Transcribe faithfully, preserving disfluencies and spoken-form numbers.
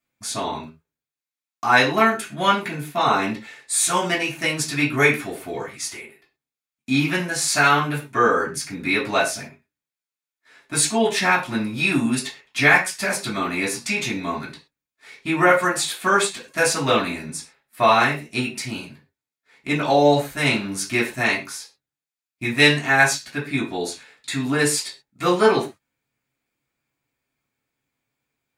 song. I learnt one can find so many things to be grateful for, he stated. Even the sound of birds can be a blessing. The school chaplain used Jack's testimony as a teaching moment. He referenced First Thessalonians five eighteen. In all things give thanks. He then asked the pupils to list the little